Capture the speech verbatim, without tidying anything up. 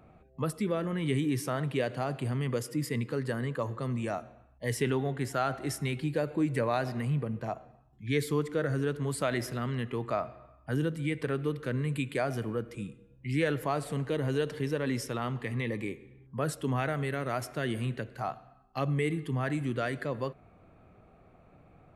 बस्ती वालों ने यही एहसान किया था कि हमें बस्ती से निकल जाने का हुक्म दिया। ऐसे लोगों के साथ इस नेकी का कोई जवाज नहीं बनता। ये सोचकर हज़रत मूसा अलैहिस्सलाम ने टोका, हज़रत ये तरद्दुद करने की क्या ज़रूरत थी। ये अल्फाज सुनकर हज़रत खिज़र अलैहिस्सलाम कहने लगे, बस तुम्हारा मेरा रास्ता यहीं तक था, अब मेरी तुम्हारी जुदाई का वक्त